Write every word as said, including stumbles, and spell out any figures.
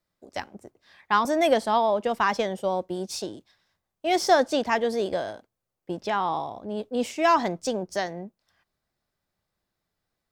这样子。然后是那个时候就发现说，比起因为设计它就是一个比较你你需要很竞争，